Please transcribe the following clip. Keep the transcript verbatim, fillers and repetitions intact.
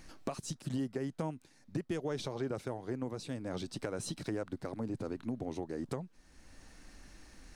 particulier. Gaëtan Desperrois est chargé d'affaires en rénovation énergétique à la S I C Réhab de Carmont. Il est avec nous. Bonjour Gaëtan.